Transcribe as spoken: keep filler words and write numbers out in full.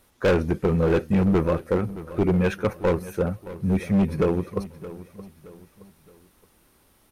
Każdy pełnoletni obywatel, który mieszka w Polsce, musi mieć dowód osobisty.